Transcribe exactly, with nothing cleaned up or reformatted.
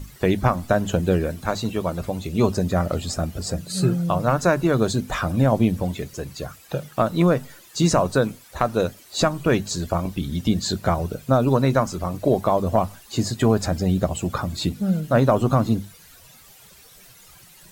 肥胖单纯的人，他心血管的风险又增加了 百分之二十三。 是好，然后再来第二个是糖尿病风险增加。对啊、呃，因为肌少症它的相对脂肪比一定是高的，那如果内脏脂肪过高的话，其实就会产生胰岛素抗性。嗯，那胰岛素抗性